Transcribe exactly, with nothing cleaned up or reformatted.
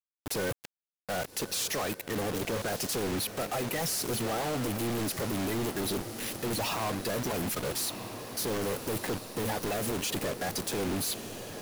to uh, to strike in order to get better terms. But I guess as well, the unions probably knew that there was a there was a hard deadline for this, so that they could they had leverage to get better terms